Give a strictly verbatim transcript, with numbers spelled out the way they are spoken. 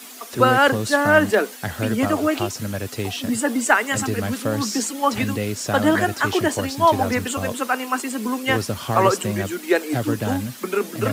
Through a close friend, I heard about Vipassana meditation and did my first ten-day silent meditation course in two thousand twelve. It was the hardest thing I've ever done.